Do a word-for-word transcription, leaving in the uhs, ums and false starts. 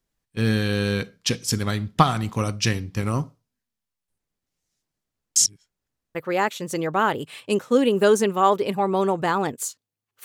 eh, cioè se ne va in panico la gente, no? Reactions in your body, including those involved in hormonal balance.